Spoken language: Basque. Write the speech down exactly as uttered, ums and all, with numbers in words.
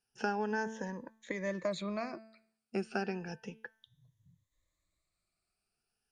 Ezaguna zen fideltasuna ezarengatik.